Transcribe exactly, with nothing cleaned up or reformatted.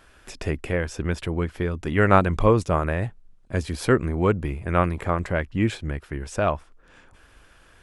"To take care," said Mister Wickfield, "that you're not imposed on, eh? As you certainly would be, and on any contract you should make for yourself."